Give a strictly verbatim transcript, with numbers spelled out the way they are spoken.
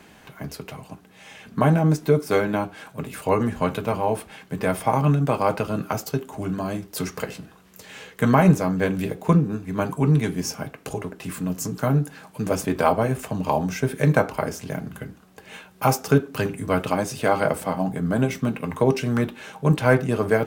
einzutauchen. Mein Name ist Dirk Söllner und ich freue mich heute darauf, mit der erfahrenen Beraterin Astrid Kuhlmey zu sprechen. Gemeinsam werden wir erkunden, wie man Ungewissheit produktiv nutzen kann und was wir dabei vom Raumschiff Enterprise lernen können. Astrid bringt über dreißig Jahre Erfahrung im Management und Coaching mit und teilt ihre Werte